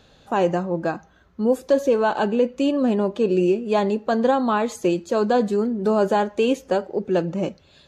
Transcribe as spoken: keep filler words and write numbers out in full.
फायदा होगा। मुफ्त सेवा अगले तीन महीनों के लिए यानी पंद्रह मार्च से चौदह जून दो हज़ार तेईस तक उपलब्ध है।